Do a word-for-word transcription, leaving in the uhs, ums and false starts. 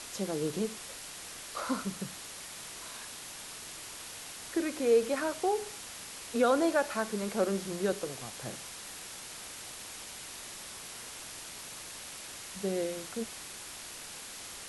제가 얘기했죠. 그렇게 얘기하고 연애가 다 그냥 결혼 준비였던 것 같아요. 네. 그